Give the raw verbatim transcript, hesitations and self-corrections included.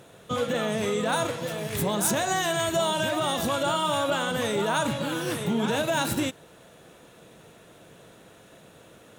دیدر فاصله نداره با خدا بنیدر بوده وقتی